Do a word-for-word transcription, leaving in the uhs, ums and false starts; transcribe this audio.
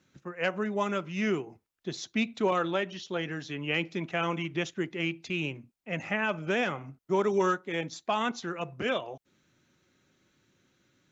for every one of you to speak to our legislators in Yankton County District eighteen and have them go to work and sponsor a bill